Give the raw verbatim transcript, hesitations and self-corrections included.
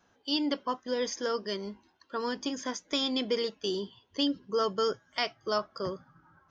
In the popular slogan promoting sustainability, Think Global, Act Local.